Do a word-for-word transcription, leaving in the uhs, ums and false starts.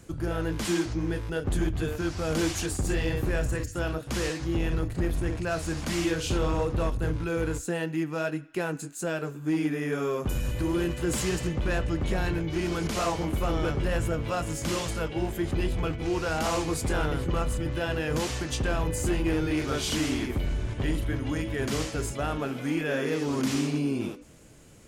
Sogar nen Typen mit ner Tüte für paar hübsche Szenen. Fährst extra nach Belgien und knippst ne klasse Biershow. Doch dein blödes Handy war die ganze Zeit auf Video. Du interessierst im Battle keinen wie mein Bauchumfang. Bei deshalb, was ist los, da ruf ich nicht mal Bruder August an. Ich mach's wie deine Hookbitch da und singe lieber schief. Ich bin Weekend und das war mal wieder Ironie.